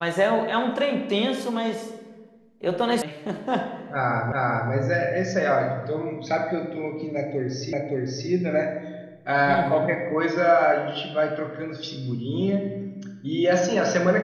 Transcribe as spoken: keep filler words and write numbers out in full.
Mas é, é um trem tenso, mas eu tô nesse. Ah, ah, mas é, é isso aí, ó. Então, sabe que eu tô aqui na torcida, na torcida, né? Ah, Uhum. qualquer coisa a gente vai trocando figurinha. E assim, a semana